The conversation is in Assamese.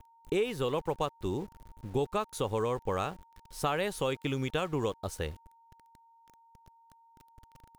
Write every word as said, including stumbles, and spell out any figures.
এই জলপ্ৰপাতটো গোকাক চহৰৰ পৰা চাৰে ছয় কিলোমিটাৰ দূৰত আছে।